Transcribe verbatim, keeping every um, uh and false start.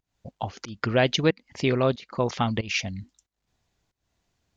of the Graduate Theological Foundation.